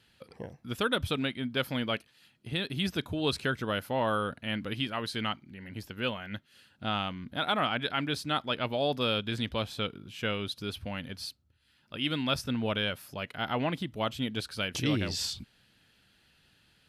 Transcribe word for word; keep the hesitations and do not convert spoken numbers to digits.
yeah. the third episode make definitely like he, he's the coolest character by far, and but he's obviously not. I mean, he's the villain. Um, and I don't know. I, I'm just not like of all the Disney Plus shows to this point. It's like even less than What If. Like I, I want to keep watching it just because I feel Jeez. like I.